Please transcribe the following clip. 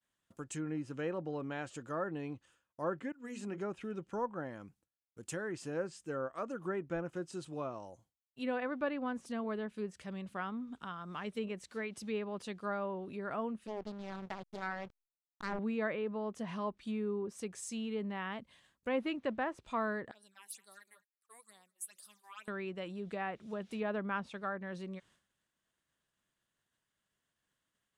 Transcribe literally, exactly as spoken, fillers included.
Opportunities available in Master Gardening are a good reason to go through the program, but Terry says there are other great benefits as well. You know, everybody wants to know where their food's coming from. Um, I think it's great to be able to grow your own food in your own backyard. Uh, we are able to help you succeed in that. But I think the best part of the Master Gardener program is the camaraderie that you get with the other Master Gardeners in your